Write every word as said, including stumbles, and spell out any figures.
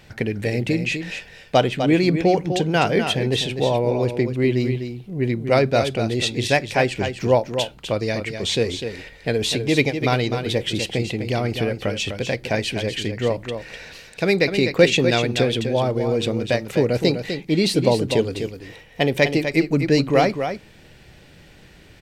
market advantage. But it's but really, it's really important, important to note, to note and this and is why I've always been really, really, really robust on this, is that case was dropped by the A C C C. Now, there was significant money that was actually spent in going through that process, but that case was actually dropped. Coming back Coming to your back question, question, though, in terms, in terms of why we're always on the back foot, I think, I think it is the volatility. And in fact, and in fact it, it would be great